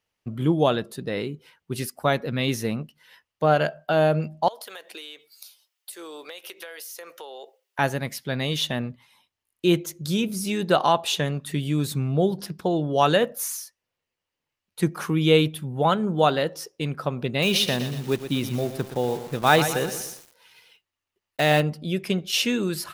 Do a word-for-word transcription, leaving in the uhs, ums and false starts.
Blue Wallet today, which is quite amazing. But um, ultimately, to make it very simple as an explanation, it gives you the option to use multiple wallets to create one wallet in combination with these multiple devices. And you can choose